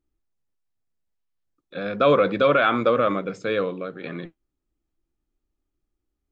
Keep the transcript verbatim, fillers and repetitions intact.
آه، دورة دي دورة يا عم، دورة مدرسية والله يعني.